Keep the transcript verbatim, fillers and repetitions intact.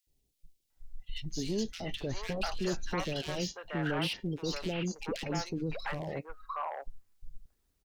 Sie ist auf der Forbes-Liste der reichsten Menschen Russlands die einzige Frau.